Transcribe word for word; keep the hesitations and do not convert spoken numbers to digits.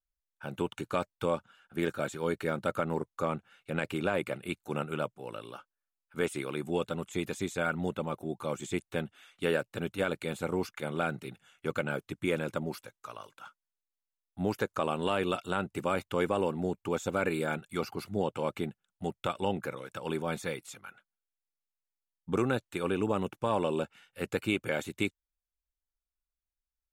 Hän tutki kattoa, vilkaisi oikeaan takanurkkaan ja näki läikän ikkunan yläpuolella. Vesi oli vuotanut siitä sisään muutama kuukausi sitten ja jättänyt jälkeensä ruskean läntin, joka näytti pieneltä mustekalalta. Mustekalan lailla läntti vaihtoi valon muuttuessa väriään, joskus muotoakin, mutta lonkeroita oli vain seitsemän. Brunetti oli luvannut Paolalle, että kiipeäisi tik-